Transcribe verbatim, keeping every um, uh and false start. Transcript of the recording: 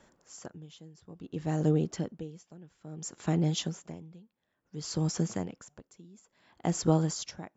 Submissions will be evaluated based on a firm's financial standing, resources and expertise, as well as track